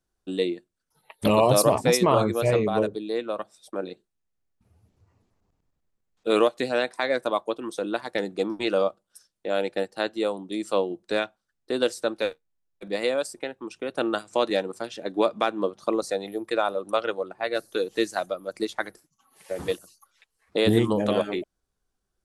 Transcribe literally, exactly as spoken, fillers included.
اسماعيليه. فكنت اه، اروح اسمع فايد اسمع عن واجي مثلا فايد بقى على برضه. بالليل اروح في اسماعيليه. رحت هناك حاجه تبع القوات المسلحه، كانت جميله بقى. يعني كانت هاديه ونظيفه وبتاع، تقدر تستمتع بيها هي. بس كانت مشكلتها انها فاضيه، يعني ما فيهاش اجواء. بعد ما بتخلص يعني اليوم كده على المغرب ولا حاجه ت- تزهق بقى، ما تلاقيش حاجه تعملها. هي دي ليه النقطه انا الوحيده.